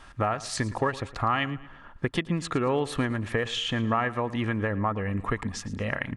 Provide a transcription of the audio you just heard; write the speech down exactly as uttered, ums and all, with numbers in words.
Thus, in course of time, the kittens could all swim and fish and rivaled even their mother in quickness and daring.